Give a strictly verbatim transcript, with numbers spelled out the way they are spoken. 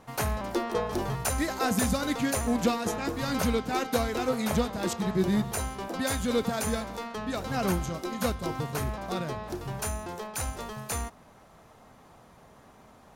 این عزیزانی که اونجا هستن بیان جلوتر، دایره رو اینجا تشکیل بدید. بیان جلوتر، بیان بیا نرو اونجا، اینجا تاپ بخورید. آره